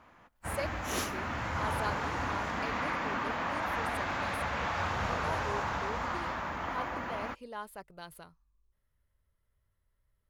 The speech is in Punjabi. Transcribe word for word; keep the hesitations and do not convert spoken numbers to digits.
ਸੈੱਟ ਉੱਤੇ ਆਜ਼ਾਦੀ ਨਾਲ ਏਧਰ ਓਧਰ ਤੁਰ ਫਿਰ ਸਕਦਾ ਸਾਂ, ਬਿਨਾਂ ਰੋਕ ਟੋਕ ਦੇ ਹੱਥ ਪੈਰ ਹਿਲਾ ਸਕਦਾ ਸਾਂ.